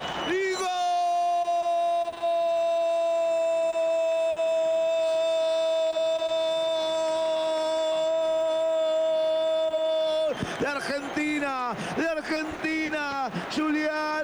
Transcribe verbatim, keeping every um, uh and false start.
이 gol! De Argentina, de Argentina, Julián